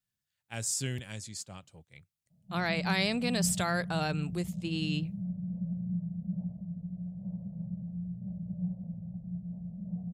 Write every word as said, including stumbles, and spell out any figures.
as soon as you start talking. All right. I am going to start um, with the...